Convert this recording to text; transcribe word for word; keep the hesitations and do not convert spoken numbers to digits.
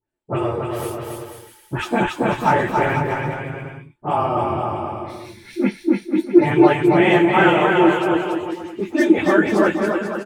hired gun. Uh, and like, man, I don't know, it's getting hard, hard, hard.